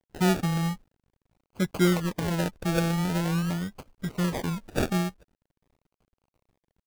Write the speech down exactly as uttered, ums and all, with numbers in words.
personally, I feel that I like to learn very much, especially sleep.